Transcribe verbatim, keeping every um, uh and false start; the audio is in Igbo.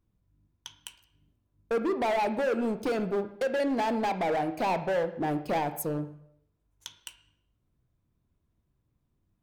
Obi gbara goolu nke mbụ ebe Nnanna gbara nke abụọ na nke atọ.